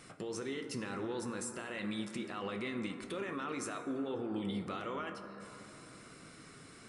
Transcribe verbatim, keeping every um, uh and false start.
pozrieť na rôzne staré mýty a legendy, ktoré mali za úlohu ľudí varovať